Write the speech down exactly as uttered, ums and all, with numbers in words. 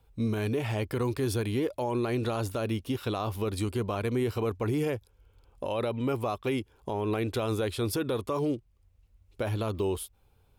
میں نے ہیکروں کے ذریعے آن لائن رازداری کی خلاف ورزیوں کے بارے میں یہ خبر پڑھی ہے اور اب میں واقعی آن لائن ٹرانزیکشن سے ڈرتا ہوں۔ (پہلا دوست)